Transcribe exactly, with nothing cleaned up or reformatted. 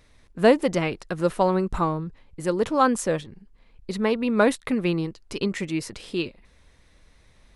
Though the date of the following poem is a little uncertain, it may be most convenient to introduce it here.